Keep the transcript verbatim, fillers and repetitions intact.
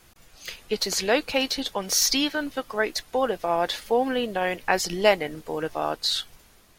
It is located on Stephen the Great Boulevard, formerly known as Lenin Boulevard.